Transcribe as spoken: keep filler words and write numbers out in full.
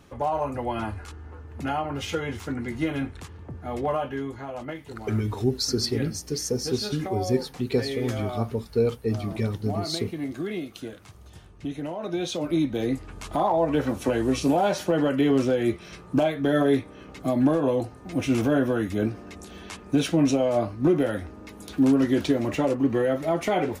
a bottle into wine. Now I'm going to show you from the beginning uh, what I do, how to make the wine. Le groupe socialiste s'associe aux explications a, uh, du rapporteur et du garde des Sceaux. You can order this on eBay. I order different flavors. The last flavor I did was a blackberry uh, Merlot, which is very, very good. This one's uh, blueberry. It's really good too. I'm going to try the blueberry. I've, I've tried it before.